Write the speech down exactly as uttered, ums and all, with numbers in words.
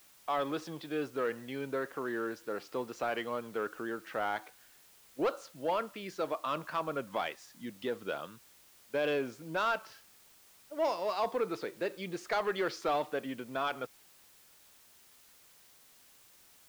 are listening to this, they're new in their careers, they're still deciding on their career track, what's one piece of uncommon advice you'd give them that is not, well, I'll put it this way, that you discovered yourself that you did not necessarily